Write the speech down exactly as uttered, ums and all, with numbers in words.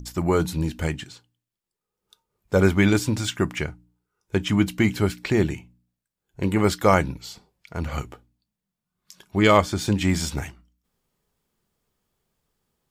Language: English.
to the words on these pages. That as we listen to Scripture, that you would speak to us clearly and give us guidance and hope. We ask this in Jesus' name.